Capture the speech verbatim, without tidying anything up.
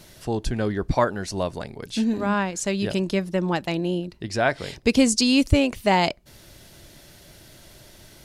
to know your partner's love language. Mm-hmm. Right. So you yeah. can give them what they need. Exactly. Because do you think that